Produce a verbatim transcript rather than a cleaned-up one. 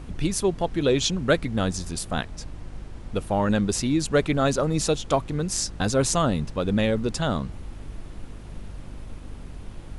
The peaceful population recognizes this fact. The foreign embassies recognize only such documents as are signed by the mayor of the town.